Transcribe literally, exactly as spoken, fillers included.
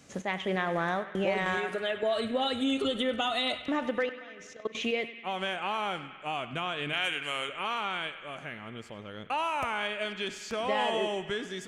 So it's actually not allowed? Yeah. What are you gonna, what, what are you gonna do about it? I'm gonna have to bring my associate. Oh man, I'm uh, not in edit mode. I, uh, hang on just one second. I am just so busy.